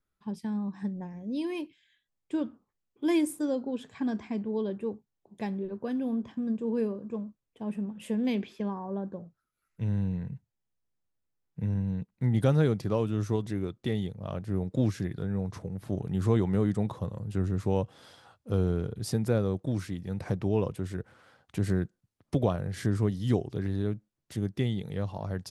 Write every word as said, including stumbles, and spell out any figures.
好像很难，因为就类似的故事看的太多了，就感觉观众他们就会有这种叫什么审美疲劳了都。嗯嗯，你刚才有提到，就是说这个电影啊，这种故事里的那种重复，你说有没有一种可能，就是说，呃，现在的故事已经太多了，就是就是不管是说已有的这些这个电影也好，还是